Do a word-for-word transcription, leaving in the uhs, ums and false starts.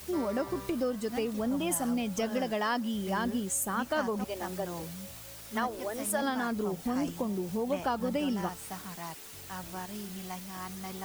ಒಡ ಹುಟ್ಟಿದವ್ರ ಜೊತೆ ಒಂದೇ ಸಮನೆ ಜಗಳಗಳಾಗಿ ಆಗಿ ಸಾಕಾಗೋಗಿದೆ ನಂಗನು. ನಾವು ಒಂದ್ಸಲನಾದ್ರೂ ಹೊಂದ್ಕೊಂಡು ಹೋಗೋಕ್ಕಾಗೋದೇ ಇಲ್ವಾ?